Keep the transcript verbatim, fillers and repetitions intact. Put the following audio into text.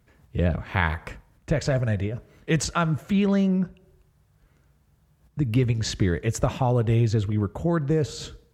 Yeah, hack. Tex, I have an idea. It's I'm feeling the giving spirit. It's the holidays as we record this.